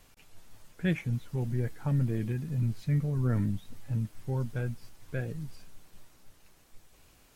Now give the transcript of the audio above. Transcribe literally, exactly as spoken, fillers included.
Patients will be accommodated in single rooms and four-bed bays.